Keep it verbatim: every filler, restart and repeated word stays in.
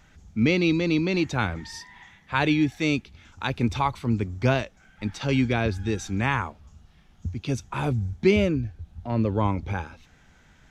many, many, many times. How do you think I can talk from the gut and tell you guys this now? Because I've been on the wrong path.